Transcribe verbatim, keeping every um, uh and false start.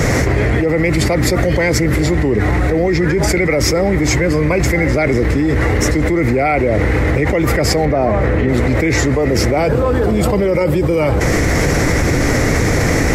E, obviamente, o Estado precisa acompanhar essa infraestrutura. Então, hoje é um dia de celebração, investimentos nas mais diferentes áreas aqui, estrutura viária, requalificação da, de trechos urbanos da cidade, tudo isso para melhorar a vida da